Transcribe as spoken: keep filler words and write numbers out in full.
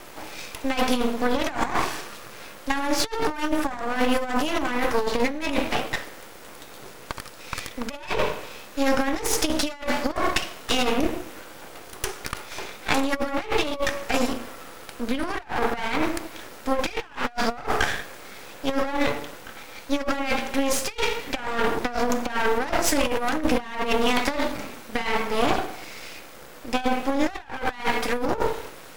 Now again pull it off. Now instead of going forward, you again want to go to the middle peg. Then you're going to stick your hook in and you're going to take a blue rubber band, put it on the hook. You're going to, you're going to twist it down, the hook downwards so you don't grab any other band there. Then pull the rubber band through